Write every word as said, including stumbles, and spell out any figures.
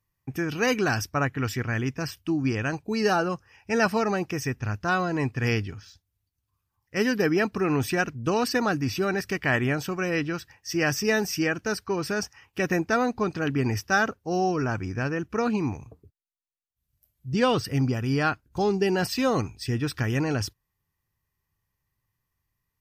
reglas para que los israelitas tuvieran cuidado en la forma en que se trataban entre ellos. Ellos debían pronunciar doce maldiciones que caerían sobre ellos si hacían ciertas cosas que atentaban contra el bienestar o la vida del prójimo. Dios enviaría condenación si ellos caían en las